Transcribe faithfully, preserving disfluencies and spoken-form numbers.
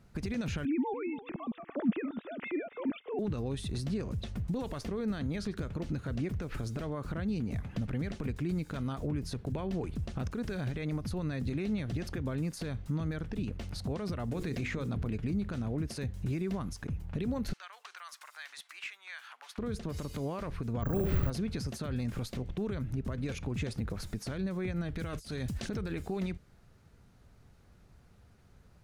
Катерина Шалимова удалось сделать. Было построено несколько крупных объектов здравоохранения, например, поликлиника на улице Кубовой. Открыто реанимационное отделение в детской больнице номер три. Скоро заработает еще одна поликлиника на улице Ереванской. Ремонт дорог и транспортное обеспечение, обустройство тротуаров и дворов, развитие социальной инфраструктуры и поддержка участников специальной военной операции – это далеко не